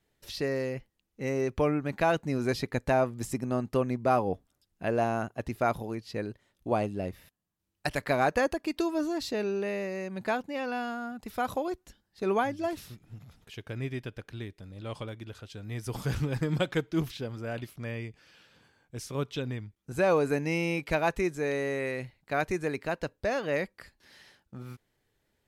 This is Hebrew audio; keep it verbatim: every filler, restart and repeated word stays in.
שפול מקארטני הוא זה שכתב בסגנון טוני ברו על העטיפה האחורית של ויילד לייף. אתה קראת את הכיתוב הזה של מקארטני על העטיפה האחורית של ויילד לייף? כשקניתי את התקליט, אני לא יכול להגיד לך שאני זוכר מה כתוב שם, זה היה לפני עשרות שנים. זהו, אז אני קראתי את זה, קראתי את זה לקראת הפרק,